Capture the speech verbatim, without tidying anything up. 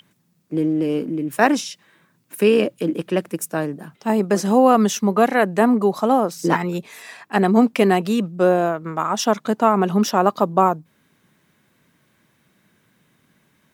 للفرش في الإكلكتيك ستايل ده. طيب بس هو مش مجرد دمج وخلاص. لا. يعني أنا ممكن أجيب عشر قطع ملهمش علاقة ببعض